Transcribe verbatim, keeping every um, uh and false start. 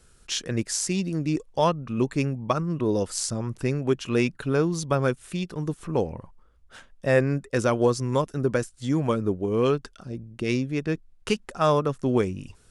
an exceedingly odd-looking bundle of something which lay close by my feet on the floor, and as I was not in the best humour in the world, I gave it a kick out of the way.